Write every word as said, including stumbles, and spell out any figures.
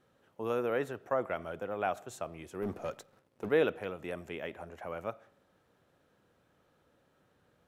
although there is a program mode that allows for some user input. The real appeal of the M V eight hundred, however,